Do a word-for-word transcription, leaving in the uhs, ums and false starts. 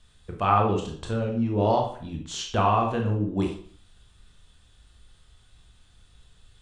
If I was to turn you off, you'd starve in a week.